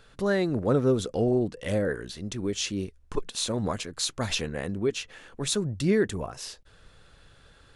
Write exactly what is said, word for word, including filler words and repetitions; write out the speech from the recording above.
playing one of those old airs into which he put so much expression and which were so dear to us.